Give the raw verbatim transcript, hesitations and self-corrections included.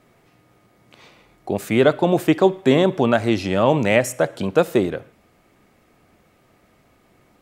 Confira como fica o tempo na região nesta quinta-feira.